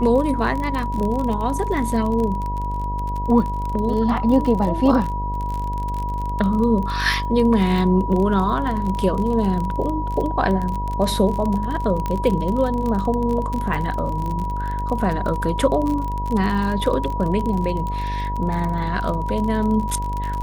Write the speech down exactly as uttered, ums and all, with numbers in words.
Bố thì hóa ra là bố nó rất là giàu. Ui, bố lại như kịch bản phim à? Ừ, nhưng mà bố nó là kiểu như là cũng cũng gọi là có số có má ở cái tỉnh đấy luôn, nhưng mà không không phải là ở không phải là ở cái chỗ là chỗ Quảng Ninh nhà mình, mà là ở bên um,